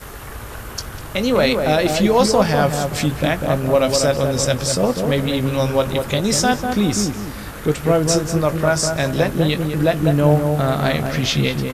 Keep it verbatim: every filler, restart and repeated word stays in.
Anyway, uh, if you also have feedback on what I've said on this episode, maybe even on what Evgeny said, please go to private citizen dot press and let me let me know. Uh, I appreciate it.